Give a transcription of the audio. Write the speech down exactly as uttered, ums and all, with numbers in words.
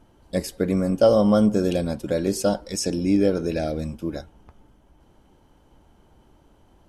Experimentado amante de la naturaleza, es el líder de la aventura.